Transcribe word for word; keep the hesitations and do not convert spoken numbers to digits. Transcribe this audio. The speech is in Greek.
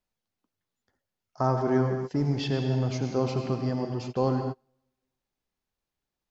Αύριο θύμισε μου να σου δώσω το διαμαντοστόλι